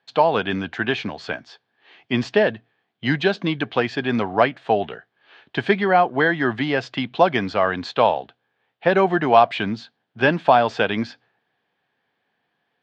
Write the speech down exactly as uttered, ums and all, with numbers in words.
install it in the traditional sense. Instead, you just need to place it in the right folder. To figure out where your V S T plugins are installed, head over to Options, then File Settings,